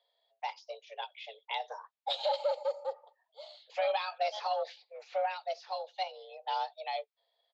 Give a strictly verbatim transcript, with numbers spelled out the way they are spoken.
best introduction ever. throughout this whole throughout this whole thing, uh, you know,